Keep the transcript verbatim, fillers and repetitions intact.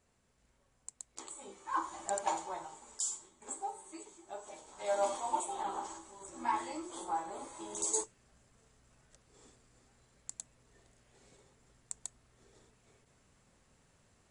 Sí, ok, bueno. ¿Listo? Sí. Ok, pero ¿cómo se llama? Marlene. Vale, y...